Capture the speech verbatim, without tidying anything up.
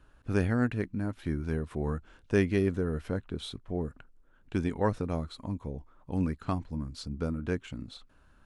To the heretic nephew, therefore, they gave their effective support. To the orthodox uncle, only compliments and benedictions.